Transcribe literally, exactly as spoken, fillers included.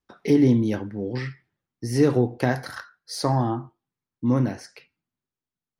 Elémir Bourges, zéro quatre, cent un Manosque